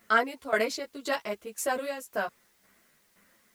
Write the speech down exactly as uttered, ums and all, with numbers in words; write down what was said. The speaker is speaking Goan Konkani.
आनी थोडेशें तुज्या एथिक्सारूय आसता.